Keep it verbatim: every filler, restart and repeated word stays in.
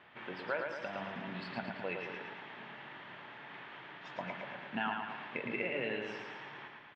this redstone and just kind of place it like that. Now, it is